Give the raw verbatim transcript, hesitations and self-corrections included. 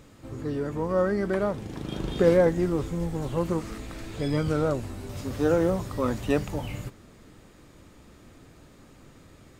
Porque yo me pongo bien, espera, pelea aquí los unos con nosotros, peleando el agua. Prefiero yo con el tiempo.